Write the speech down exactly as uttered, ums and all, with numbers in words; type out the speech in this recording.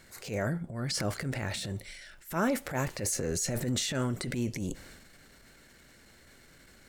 care or self-compassion, five practices have been shown to be the